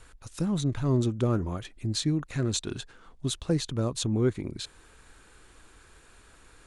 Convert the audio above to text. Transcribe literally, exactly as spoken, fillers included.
A thousand pounds of dynamite in sealed canisters was placed about some workings.